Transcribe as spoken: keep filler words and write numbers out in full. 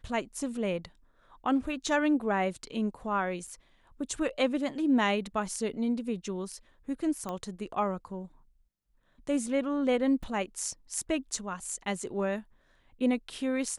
plates of lead, on which are engraved inquiries, which were evidently made by certain individuals who consulted the oracle. These little leaden plates speak to us, as it were, in a curious